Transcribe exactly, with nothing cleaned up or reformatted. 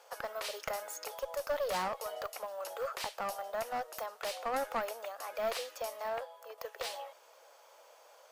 akan memberikan sedikit tutorial untuk mengunduh atau mendownload template PowerPoint yang ada di channel YouTube ini.